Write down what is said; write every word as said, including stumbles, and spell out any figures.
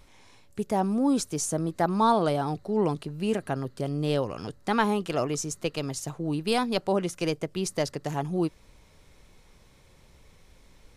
pitää muistissa, mitä malleja on kulloinkin virkannut ja neulonut. Tämä henkilö oli siis tekemässä huivia ja pohdiskeli, että pistäisikö tähän huiviin.